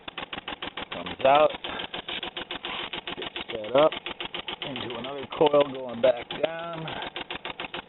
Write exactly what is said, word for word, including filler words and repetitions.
Comes out, gets set up into another coil going back down.